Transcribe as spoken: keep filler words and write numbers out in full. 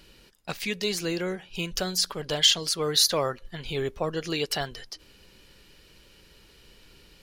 A few days later, Hinton's credentials were restored, and he reportedly attended.